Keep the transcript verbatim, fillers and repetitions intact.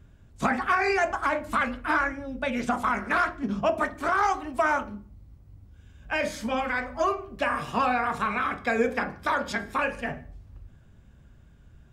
Von allem Anfang an bin ich so verraten und betrogen worden. Es wurde ein ungeheurer Verrat geübt am deutschen Volke.